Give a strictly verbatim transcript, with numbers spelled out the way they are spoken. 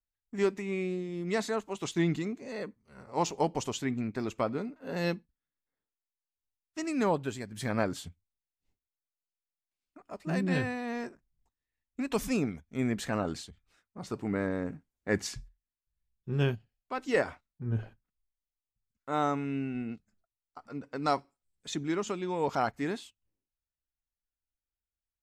Διότι μια σειρά όπως το stringing, ε, ως, όπως το stringing τέλος πάντων, ε, δεν είναι όντως για την ψυχανάλυση. Απλά είναι, είναι το theme, είναι η ψυχανάλυση. Ας το πούμε έτσι. Ναι. But yeah. Ναι. Um, να συμπληρώσω λίγο χαρακτήρες.